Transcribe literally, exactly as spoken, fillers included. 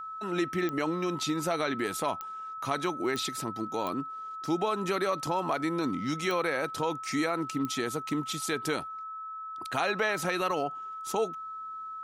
리필 명륜 진사갈비에서 가족 외식 상품권, 두 번 절여 더 맛있는 육 개월에 더 귀한 김치에서 김치 세트, 갈배 사이다로 속